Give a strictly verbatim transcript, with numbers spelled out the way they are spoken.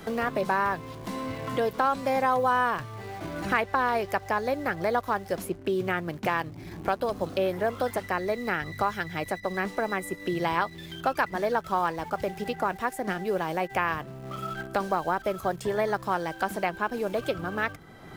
ข้างหน้าไปบ้างโดยต้อมได้เล่าว่าหายไปกับการเล่นหนังเล่นละครเกือบสิบปีนานเหมือนกันเพราะตัวผมเองเริ่มต้นจากการเล่นหนังก็ห่างหายจากตรงนั้นประมาณสิบปีแล้วก็กลับมาเล่นละครแล้วก็เป็นพิธีกรภาคสนามอยู่หลายรายการต้องบอกว่าเป็นคนที่เล่นละครและก็แสดงภาพยนตร์ได้เก่งมากๆ